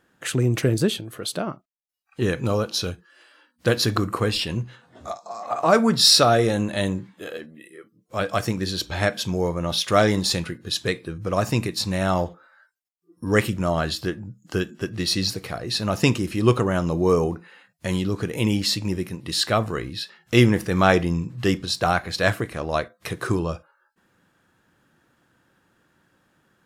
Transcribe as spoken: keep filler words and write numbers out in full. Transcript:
actually in transition for a start? Yeah, no, that's a that's a good question. I would say, and and uh, I, I think this is perhaps more of an Australian-centric perspective, but I think it's now recognised that, that that this is the case. And I think if you look around the world and you look at any significant discoveries, even if they're made in deepest, darkest Africa, like Kakula